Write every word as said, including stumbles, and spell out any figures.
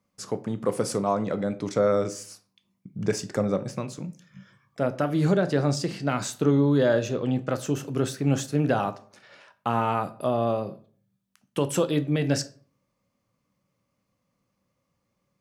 schopný profesionální agentuře s desítkami zaměstnanců? Ta, ta výhoda těchto z těch nástrojů je, že oni pracují s obrovským množstvím dát a uh, to, co i my dnes